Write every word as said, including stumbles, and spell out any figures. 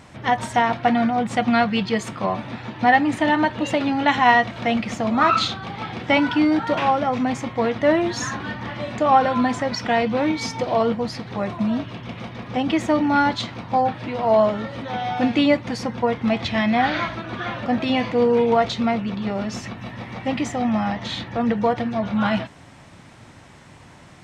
at sa panonood sa mga videos ko. Maraming salamat po sa inyong lahat. Thank you so much. Thank you to all of my supporters, to all of my subscribers, to all who support me. Thank you so much. Hope you all continue to support my channel, continue to watch my videos. Thank you so much from the bottom of my heart.